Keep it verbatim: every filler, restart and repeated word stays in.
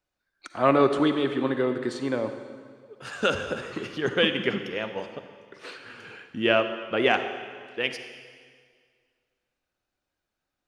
I don't know. Tweet me if you want to go to the casino. You're ready to go gamble. Yep. But yeah, thanks.